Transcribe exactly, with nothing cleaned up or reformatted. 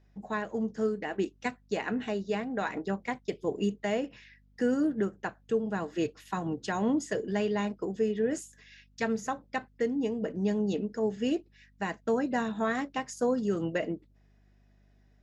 khoa ung thư đã bị cắt giảm hay gián đoạn do các dịch vụ y tế cứ được tập trung vào việc phòng chống sự lây lan của virus, chăm sóc cấp tính những bệnh nhân nhiễm Covid và tối đa hóa các số giường bệnh